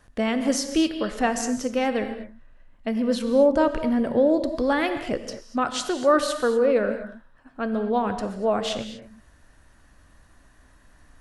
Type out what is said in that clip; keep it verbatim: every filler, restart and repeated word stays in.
Then his feet were fastened together, and he was rolled up in an old blanket, much the worse for wear, and the want of washing.